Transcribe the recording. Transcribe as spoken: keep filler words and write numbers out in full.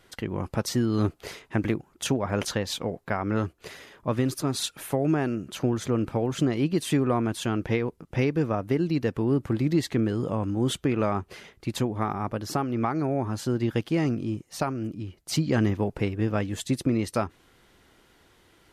skriver partiet. Han blev tooghalvtreds år gammel. Og Venstres formand, Troels Lund Poulsen, er ikke i tvivl om, at Søren Pape var vældig af både politiske med- og modspillere. De to har arbejdet sammen i mange år og har siddet i regering i, sammen i tierne, hvor Pape var justitsminister.